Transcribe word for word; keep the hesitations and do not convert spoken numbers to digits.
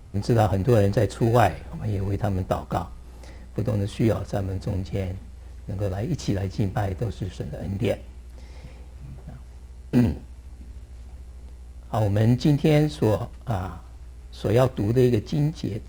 我们知道很多人在出外，我们也为他们祷告，不同的需要在我们中间能够来一起来敬拜，都是神的恩典。嗯，好，我们今天所啊所要读的一个经节